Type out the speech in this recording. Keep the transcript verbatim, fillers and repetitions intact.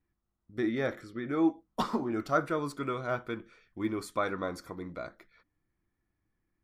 But yeah, because we know we know time travel is going to happen. We know Spider-Man's coming back.